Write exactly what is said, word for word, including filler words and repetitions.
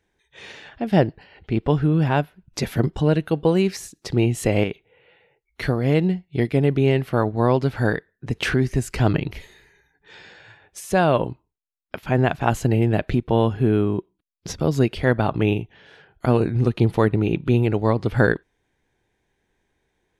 I've had people who have different political beliefs to me say, Corinne, you're going to be in for a world of hurt. The truth is coming. So I find that fascinating that people who supposedly care about me are looking forward to me being in a world of hurt.